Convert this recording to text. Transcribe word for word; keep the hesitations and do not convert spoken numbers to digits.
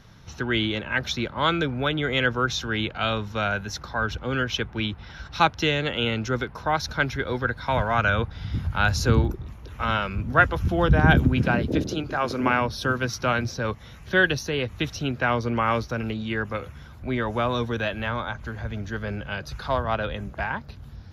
three, and actually on the one year anniversary of uh, this car's ownership, we hopped in and drove it cross country over to Colorado. Uh, so um, right before that, we got a fifteen thousand mile service done. So fair to say a fifteen thousand miles done in a year, but we are well over that now after having driven uh, to Colorado and back.